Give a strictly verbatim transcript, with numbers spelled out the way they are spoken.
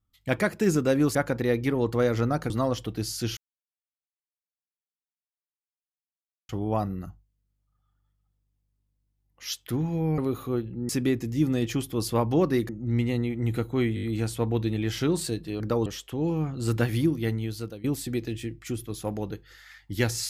А как ты задавился, как отреагировала твоя жена, как узнала, что ты ссышь в ванну? Что? Выходит, себе это дивное чувство свободы, и меня ни, никакой, я свободы не лишился. Когда что? Задавил? Я не задавил себе это чувство свободы. Я